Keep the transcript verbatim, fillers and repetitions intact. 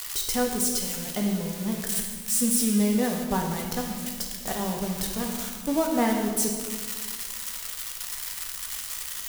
to tell this tale at any more length, since you may know by my telling it that all went well. For what man would sit